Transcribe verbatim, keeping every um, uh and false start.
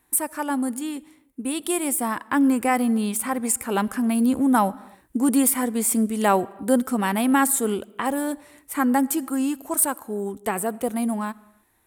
आसा खालामो दि बे गेरेजआ आंनि गारिनि सार्भिस खालामखांनायनि उनाव गुदि सार्भिसिं बिलआव दोनखोमानाय मासुल आरो सानदांथि गैयै खर्साखौ दाजाबदेरनाय नङा।